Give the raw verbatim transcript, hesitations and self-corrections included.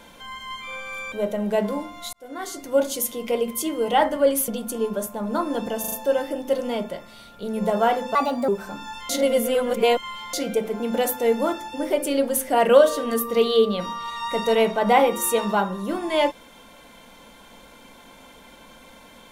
В этом году, что наши творческие коллективы радовали зрителей в основном на просторах интернета и не давали падать духом. Чтобы завершить этот непростой год, мы хотели бы с хорошим настроением, которое подарит всем вам юные